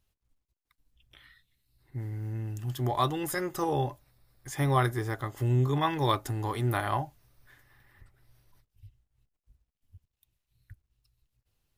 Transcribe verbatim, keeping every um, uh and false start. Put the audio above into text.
음, 혹시 뭐 아동센터 생활에 대해서 약간 궁금한 거 같은 거 있나요?